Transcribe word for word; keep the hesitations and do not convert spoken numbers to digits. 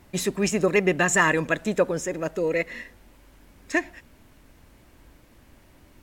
su cui si dovrebbe basare un partito conservatore. Cioè,